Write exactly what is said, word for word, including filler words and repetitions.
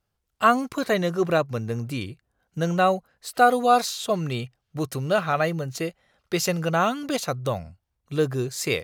आं फोथायनो गोब्राब मोनदों दि नोंनाव स्टार वार्स समनि बुथुमनो हानाय मोनसे बेसेनगोनां बेसाद दं। (लोगो से)